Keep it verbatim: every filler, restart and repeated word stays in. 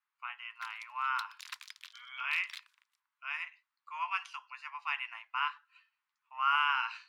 Friday Night ว่าเฮ้ยเฮ้ยกูว่าวันศุกร์ไม่ใช่เพราะ Friday Night ป่ะเพราะว่า